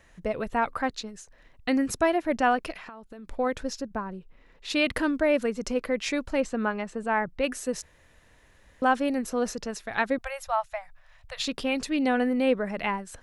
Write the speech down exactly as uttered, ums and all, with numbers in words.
a bit without crutches, and in spite of her delicate health and poor twisted body, she had come bravely to take her true place among us as our big sister, loving and solicitous for everybody's welfare, that she came to be known in the neighborhood as